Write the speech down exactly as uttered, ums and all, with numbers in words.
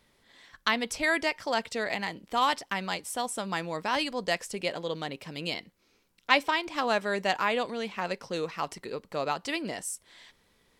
I'm a tarot deck collector and I thought I might sell some of my more valuable decks to get a little money coming in. I find, however, that I don't really have a clue how to go, go about doing this.